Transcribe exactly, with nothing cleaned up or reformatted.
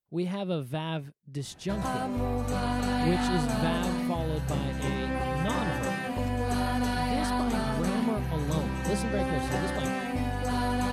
we have a vav disjunctive, which is vav followed by a non-verb. This by grammar alone, listen very closely, this by